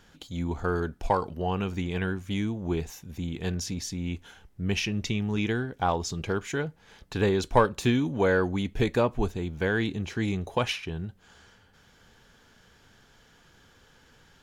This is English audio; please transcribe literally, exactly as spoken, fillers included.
You heard part one of the interview with the N C C mission team leader, Allison Terpstra. Today is part two, where we pick up with a very intriguing question.